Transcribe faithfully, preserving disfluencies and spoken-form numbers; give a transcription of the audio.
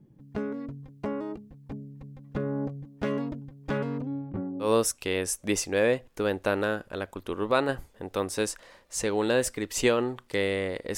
Todos, que es diecinueve, tu ventana a la cultura urbana. Entonces, según la descripción que